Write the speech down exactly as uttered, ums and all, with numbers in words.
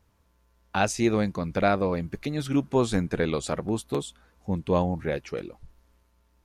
Ha sido encontrado en pequeños grupos entre los arbustos junto a un riachuelo.